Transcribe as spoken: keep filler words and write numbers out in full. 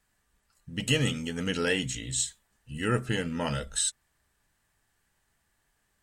Beginning in the Middle Ages, European monarchs